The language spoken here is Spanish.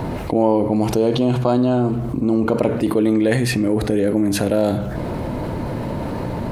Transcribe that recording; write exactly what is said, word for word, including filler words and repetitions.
Como, como estoy aquí en España, nunca practico el inglés y sí me gustaría comenzar a,